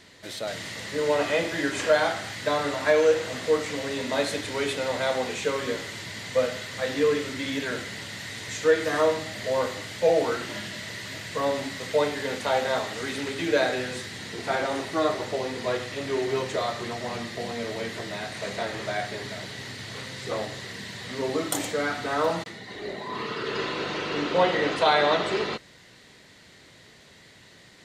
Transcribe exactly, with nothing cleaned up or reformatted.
You're going to want to anchor your strap down an eyelet. Unfortunately, in my situation, I don't have one to show you, but ideally it would be either straight down or forward from the point you're going to tie down. The reason we do that is we tie down the front, we're pulling the bike into a wheel chock. We don't want to be pulling it away from that by tying the back end down. So you will loop your strap down to the point you're going to tie onto.